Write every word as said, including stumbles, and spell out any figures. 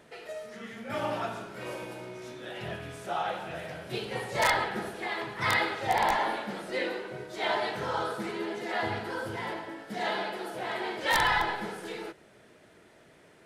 Do you know how to go to the heavy side there? Because Jellicles can and Jellicles do. Jellicles do, Jellicles can, Jellicles can and Jellicles do.